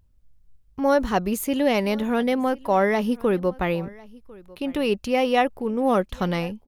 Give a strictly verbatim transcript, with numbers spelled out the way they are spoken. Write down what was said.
মই ভাবিছিলোঁ এনেধৰণে মই কৰ ৰাহি কৰিব পাৰিম, কিন্তু এতিয়া ইয়াৰ কোনো অৰ্থ নাই।